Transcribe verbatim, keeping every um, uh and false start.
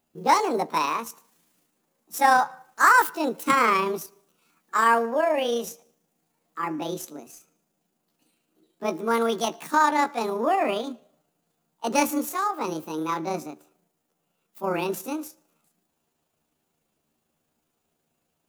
done in the past. So oftentimes our worries are baseless. But when we get caught up in worry, it doesn't solve anything now, does it? For instance,